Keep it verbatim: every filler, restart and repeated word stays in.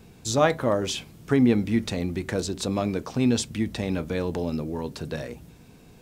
Zycar's premium butane because it's among the cleanest butane available in the world today.